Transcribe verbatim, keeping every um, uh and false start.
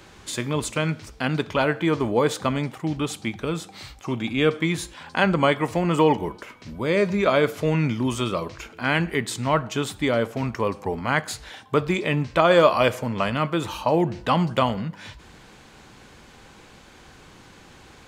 Signal strength and the clarity of the voice coming through the speakers, through the earpiece and the microphone is all good. Where the iPhone loses out, and it's not just the iPhone twelve Pro Max, but the entire iPhone lineup, is how dumbed down